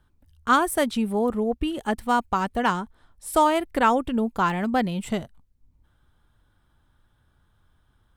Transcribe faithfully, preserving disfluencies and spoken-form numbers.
આ સજીવો રોપી અથવા પાતળા સૌઍરક્રાઉટનું કારણ બને છે.